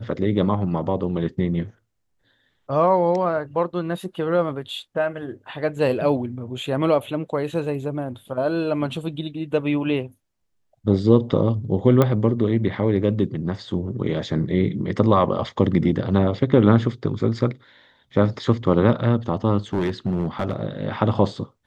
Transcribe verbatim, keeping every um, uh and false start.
فتلاقيه جمعهم مع بعض هما الاتنين يعني. اه، وهو برضو الناس الكبيرة ما بقتش تعمل حاجات زي الأول، ما بقوش يعملوا أفلام كويسة زي زمان، فقال لما نشوف الجيل الجديد ده بيقول ايه. بالظبط اه، وكل واحد برضو ايه بيحاول يجدد من نفسه عشان ايه يطلع بافكار جديده. انا فاكر ان انا شفت مسلسل، مش عارف انت شفته ولا لا، بتاع طه دسوقي اسمه حلقه حاله خاصه.